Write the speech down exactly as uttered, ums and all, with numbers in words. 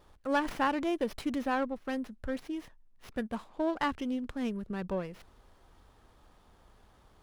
Last Saturday those two desirable friends of Percy's spent the whole afternoon playing with my boys.